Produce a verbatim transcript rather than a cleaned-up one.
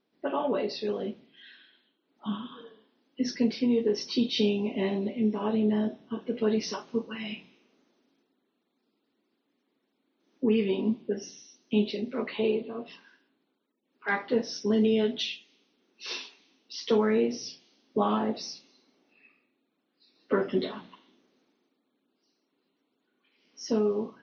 but always really, uh, is continue this teaching and embodiment of the Bodhisattva way. Weaving this ancient brocade of practice, lineage, stories, lives, birth and death. So